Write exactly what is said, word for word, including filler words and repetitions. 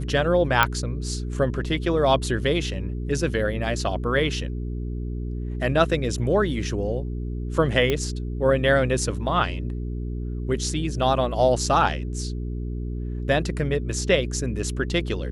general maxims from particular observation is a very nice operation. And nothing is more usual from haste or a narrowness of mind, which sees not on all sides, than to commit mistakes in this particular.